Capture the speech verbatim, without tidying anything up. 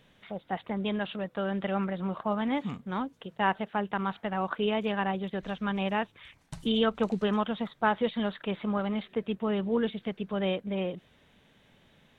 se está extendiendo sobre todo entre hombres muy jóvenes, ¿no? Quizá hace falta más pedagogía, llegar a ellos de otras maneras y o que ocupemos los espacios en los que se mueven este tipo de bulos y este tipo de, de